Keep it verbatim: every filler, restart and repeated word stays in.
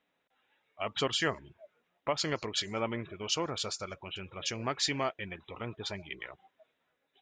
Absorción: pasan aproximadamente dos horas hasta la concentración máxima en el torrente sanguíneo.